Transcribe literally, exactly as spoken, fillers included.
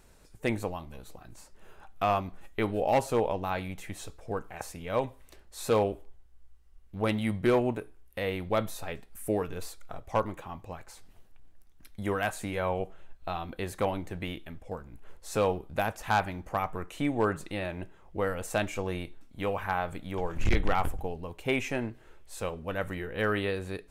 things along those lines. Um, it will also allow you to support S E O. So when you build a website for this apartment complex, your S E O um, is going to be important. So that's having proper keywords in, where essentially you'll have your geographical location. So whatever your area is,